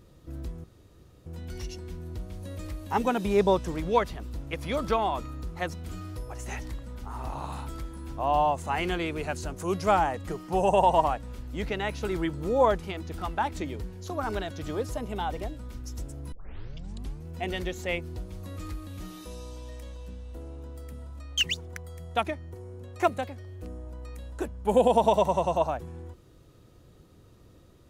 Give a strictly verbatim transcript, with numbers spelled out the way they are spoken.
I'm going to be able to reward him. If your dog has... What is that? Oh, oh, finally we have some food drive. Good boy. You can actually reward him to come back to you. So what I'm going to have to do is send him out again. And then just say, Tucker, come Tucker. Good boy.